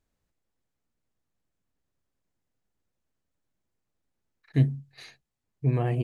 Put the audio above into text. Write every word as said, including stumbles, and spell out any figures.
Imagínate.